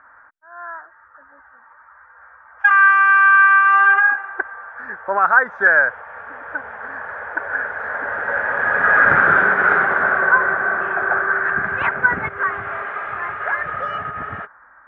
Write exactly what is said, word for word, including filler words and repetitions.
Pomachajcie!